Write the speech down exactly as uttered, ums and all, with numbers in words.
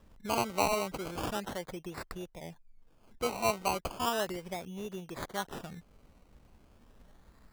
Non-violence is essential to these people. They have vitality without needing destruction.